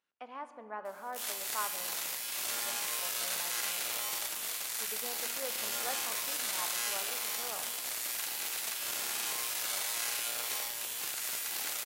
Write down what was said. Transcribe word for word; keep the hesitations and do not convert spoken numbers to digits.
It has been rather hard for your father. We began to fear some dreadful treatment happened to our little girl.